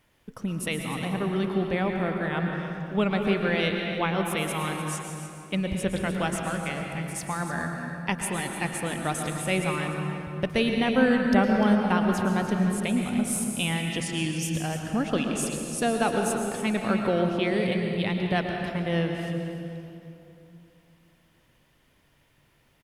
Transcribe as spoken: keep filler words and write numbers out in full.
clean saison. They have a really cool barrel program. One of my favorite wild saisons in the Pacific Northwest market, Texas Farmer. Excellent, excellent rustic saison. But they'd never done one that was fermented in stainless and just used uh, commercial yeast. So that was kind of our goal here, and we ended up kind of